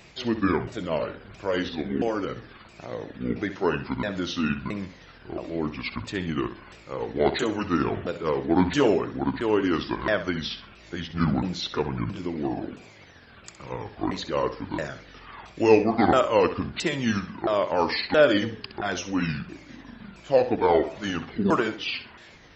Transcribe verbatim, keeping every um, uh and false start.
with them tonight. Praise the Lord. And uh, we'll be praying for them this evening. Uh, Lord, just continue to uh, watch over them. But uh, what a joy, what a joy it is to have these these new ones coming into the world. Uh, praise God for that. Well, we're going to uh, continue uh, our study as we talk about the importance